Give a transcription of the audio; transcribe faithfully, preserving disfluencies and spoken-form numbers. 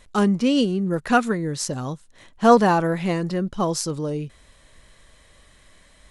Undine, recovering herself, held out her hand impulsively.